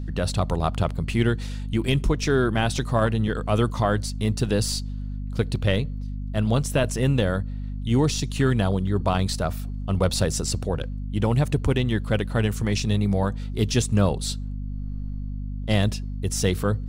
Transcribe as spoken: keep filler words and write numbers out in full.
your desktop or laptop computer. You input your MasterCard and your other cards into this Click to Pay. And once that's in there, you are secure now when you're buying stuff on websites that support it. You don't have to put in your credit card information anymore. It just knows. And it's safer.